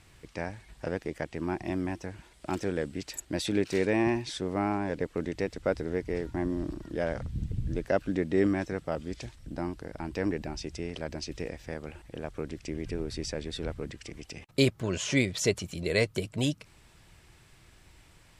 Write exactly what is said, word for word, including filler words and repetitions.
hectares avec écartement un mètre entre les bites. Mais sur le terrain, souvent, il y a des producteurs, tu peux trouver que même il y a des cas plus de deux mètres par bite. Donc, en termes de densité, la densité est faible. Et la productivité aussi, ça joue sur la productivité. Et pour suivre cet itinéraire technique,